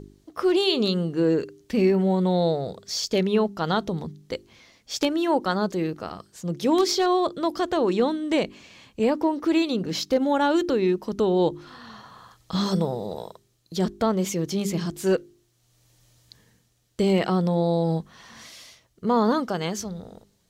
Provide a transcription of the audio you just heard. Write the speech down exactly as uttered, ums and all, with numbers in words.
クリーニングっていうものをしてみようかなと思って、してみようかなというか、その業者の方を呼んでエアコンクリーニングしてもらうということを、あの、やったんですよ、人生初。で、あの、まあなんかね、その、